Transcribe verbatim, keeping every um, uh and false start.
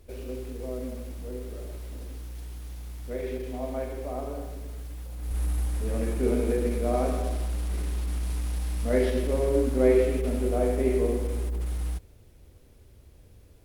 Gracious and Almighty Father, the only true and living God, merciful and gracious unto thy people,